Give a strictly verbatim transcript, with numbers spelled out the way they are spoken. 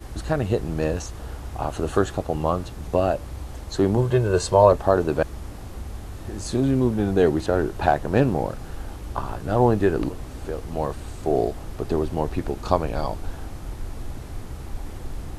it was kind of hit and miss uh, for the first couple months. But so we moved into the smaller part of the bank. As soon as we moved into there, we started to pack them in more. Uh, not only did it look more full, but there was more people coming out.